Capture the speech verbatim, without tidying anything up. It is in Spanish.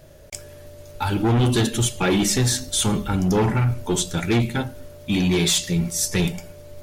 Algunos de estos países son Andorra, Costa Rica y Liechtenstein.